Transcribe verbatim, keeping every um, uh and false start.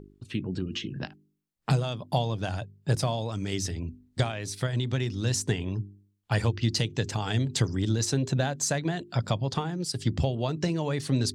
people to achieve that. I love all of that. That's all amazing. Guys, for anybody listening, I hope you take the time to re-listen to that segment a couple times. If you pull one thing away from this